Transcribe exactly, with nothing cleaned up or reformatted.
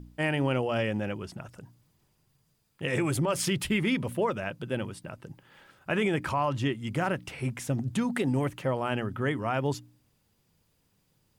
Manning went away, and then it was nothing. It was must-see T V before that, but then it was nothing. I think in the college, you, you got to take some. Duke and North Carolina are great rivals.